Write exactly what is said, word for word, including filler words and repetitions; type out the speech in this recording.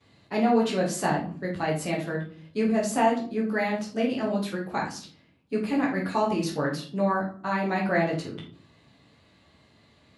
"I know what you have said," replied Sandford. "You have said you grant Lady Elmwood's request. You cannot recall these words, nor I my gratitude."